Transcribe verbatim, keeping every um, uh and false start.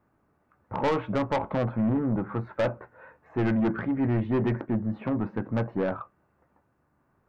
Proche d'importantes mines de phosphate, c'est le lieu privilégié d'expédition de cette matière.